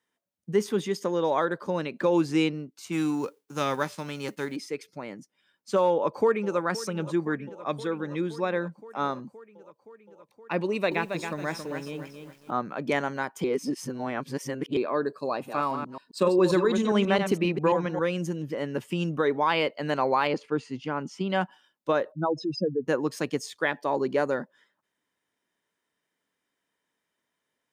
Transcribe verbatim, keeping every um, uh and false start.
this was just a little article, and it goes into the WrestleMania thirty-six plans. So, according to the Wrestling Observer, Observer newsletter, um, I believe I got this from Wrestling Incorporated. Um, again, I'm not this in I'm just in the article I found. So, it was originally meant to be Roman Reigns and, and the Fiend Bray Wyatt, and then Elias versus John Cena. But Meltzer said that that looks like it's scrapped altogether.